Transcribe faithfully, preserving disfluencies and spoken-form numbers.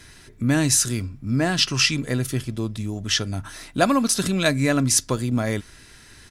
מאה ועשרים, מאה ושלושים אלף יחידות דיור בשנה. למה לא מצליחים להגיע למספרים האלה?